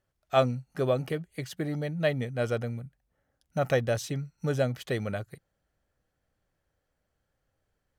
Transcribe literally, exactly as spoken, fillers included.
आं गोबांखेब एक्सपेरिमेन्ट नायनो नाजादोंमोन, नाथाय दासिम मोजां फिथाय मोनाखै।